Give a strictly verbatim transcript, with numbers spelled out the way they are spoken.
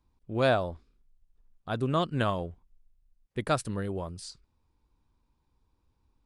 Well, I do not know. The customary ones.